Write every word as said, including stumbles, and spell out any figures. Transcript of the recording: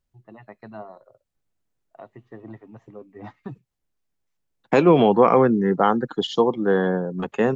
ثلاثة كده أفتش غل في الناس اللي قدام. حلو موضوع قوي ان يبقى عندك في الشغل آه، مكان